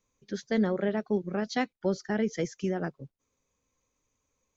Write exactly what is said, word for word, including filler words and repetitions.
dituzten aurrerako urratsak pozgarri zaizkidalako.